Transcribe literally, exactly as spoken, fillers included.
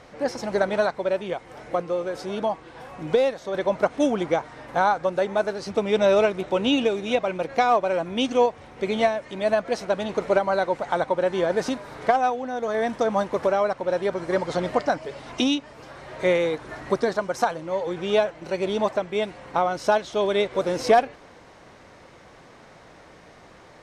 Sino que también a las cooperativas. Cuando decidimos ver sobre compras públicas, ¿ah? donde hay más de trescientos millones de dólares disponibles hoy día para el mercado, para las micro, pequeñas y medianas empresas, también incorporamos a, la, a las cooperativas. Es decir, cada uno de los eventos hemos incorporado a las cooperativas porque creemos que son importantes. Y eh, cuestiones transversales, ¿no? Hoy día requerimos también avanzar sobre potenciar